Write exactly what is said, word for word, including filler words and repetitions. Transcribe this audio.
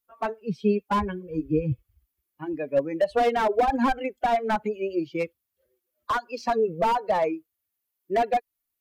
pag-isipan ng maigi ang gagawin. That's why na one hundred time nating iniisip ang isang bagay na gagawin